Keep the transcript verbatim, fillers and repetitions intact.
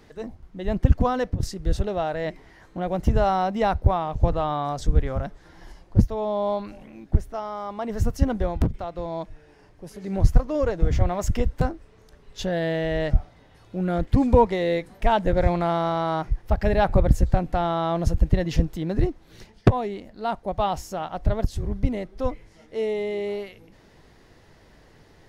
mediante il quale è possibile sollevare una quantità di acqua a quota superiore. Questo, questa manifestazione abbiamo portato questo dimostratore dove c'è una vaschetta, c'è un tubo che cade per una, fa cadere acqua per settanta, una settantina di centimetri, poi l'acqua passa attraverso un rubinetto e